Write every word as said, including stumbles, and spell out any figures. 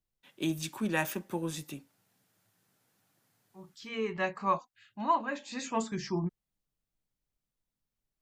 Et du coup, il a faible porosité. Ok, d'accord. Moi, en vrai, tu sais, je pense que je suis au